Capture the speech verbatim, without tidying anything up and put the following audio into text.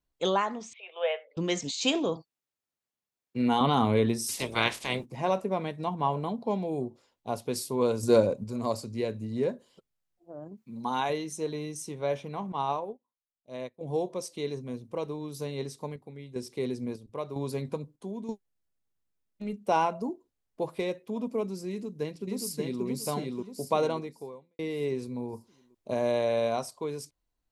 E lá no Silo é do mesmo estilo? Não, não, eles se vestem relativamente normal, não como as pessoas da- do nosso dia a dia, Aham. mas eles se vestem normal, é, com roupas que eles mesmos produzem, eles comem comidas que eles mesmos produzem, então tudo limitado, porque é tudo produzido dentro do Tudo dentro silo. do Então, silo. o padrão de cor é o mesmo, é, as coisas